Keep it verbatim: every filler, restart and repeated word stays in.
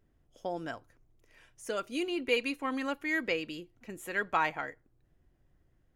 whole milk. So if you need baby formula for your baby, consider ByHeart.